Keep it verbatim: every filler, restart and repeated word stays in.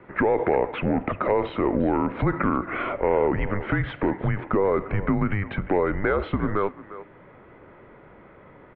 Dropbox or Picasa or Flickr, uh, even Facebook. We've got the ability to buy massive amounts